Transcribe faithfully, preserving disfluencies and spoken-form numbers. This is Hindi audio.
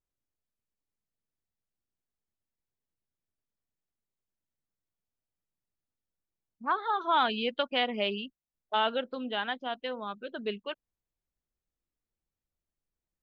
हाँ हाँ हाँ, ये तो खैर है ही। अगर तुम जाना चाहते हो वहां पे तो बिल्कुल।